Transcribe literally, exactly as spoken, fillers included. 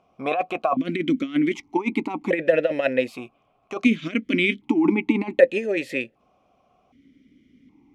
ਮੇਰਾ ਕਿਤਾਬਾਂ ਦੀ ਦੁਕਾਨ ਵਿੱਚ ਕੋਈ ਕਿਤਾਬ ਖਰੀਦਣ ਦਾ ਮਨ ਨਹੀਂ ਸੀ ਕਿਉਂਕਿ ਹਰ ਪਨੀਰ ਧੂੜ ਮਿੱਟੀ ਨਾਲ ਢਕੀ ਹੋਈ ਸੀ।